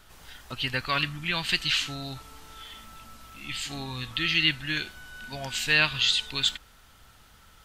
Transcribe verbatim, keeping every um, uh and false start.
Ok, d'accord, les bleus, en fait, il faut... Il faut deux gelées bleues pour en faire, je suppose.